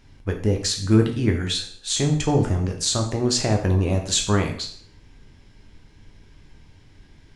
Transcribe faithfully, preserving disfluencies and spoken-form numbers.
but Dick's good ears soon told him that something was happening at the springs.